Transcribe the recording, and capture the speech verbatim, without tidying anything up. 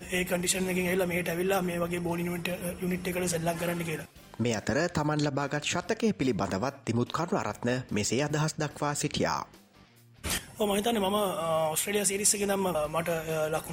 ඒ condition එකකින් ඇවිල්ලා මෙහෙට ඇවිල්ලා මේ වගේ බෝන් යුනිට් යුනිට් එකට සෙල්ලම් කරන්න කියලා. මේ අතර තමන් ලබාගත් ශතකය පිළිබඳවත් දිමුත් කරුණාරත්න මෙසේ අදහස් දක්වා සිටියා. ඔව් මම හිතන්නේ මම ඕස්ට්‍රේලියා සීරීස් එකේ නම් මට ලකුණු